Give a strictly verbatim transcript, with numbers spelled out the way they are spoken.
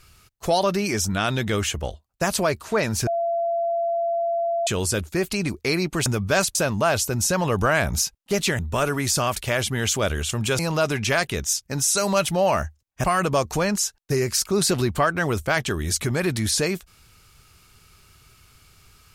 Quality is non-negotiable. That's why Quince has at fifty to eighty percent the best and less than similar brands. Get your buttery soft cashmere sweaters from just leather jackets and so much more. And part about Quince, they exclusively partner with factories committed to safe